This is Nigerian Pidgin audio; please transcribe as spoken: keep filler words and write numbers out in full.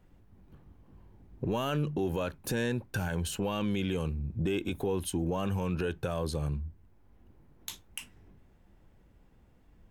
one over ten times one million dey equal to one hundred thousand.